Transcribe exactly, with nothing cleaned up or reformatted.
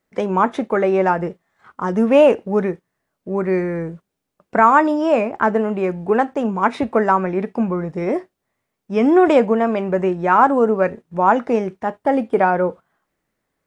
இதை மாற்றிக்கொள்ள இயலாது. அதுவே ஒரு ஒரு பிராணியே அதனுடைய குணத்தை மாற்றிக்கொள்ளாமல் இருக்கும் பொழுது, என்னுடைய குணம் என்பது யார் ஒருவர் வாழ்க்கையில் தத்தளிக்கிறாரோ